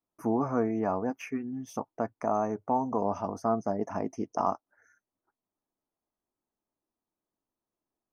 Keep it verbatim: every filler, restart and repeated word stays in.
府去有一村淑德街，幫個後生仔睇跌打